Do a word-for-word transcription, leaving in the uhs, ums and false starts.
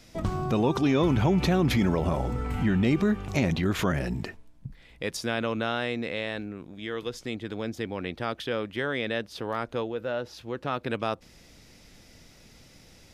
The locally owned Hometown Funeral Home, your neighbor and your friend. It's nine oh nine, and you're listening to the Wednesday Morning Talk Show. Jerry and Ed Sirocco with us. We're talking about